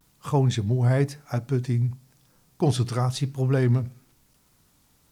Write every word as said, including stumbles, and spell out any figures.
chronische moeheid, uitputting, concentratieproblemen.